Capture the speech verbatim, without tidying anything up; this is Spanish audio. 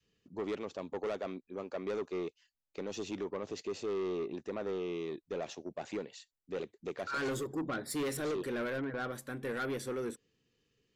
gobiernos tampoco lo, ha, lo han cambiado, que, que no sé si lo conoces, que es eh, el tema de, de las ocupaciones de, de casas. Ah, los ocupan, sí, es algo sí. que la verdad me da bastante rabia solo de